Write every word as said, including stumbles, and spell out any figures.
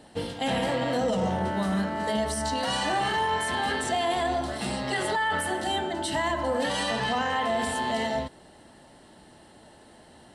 And the long one lives to France Hotel, 'cause lots of them been traveling for quite a spell.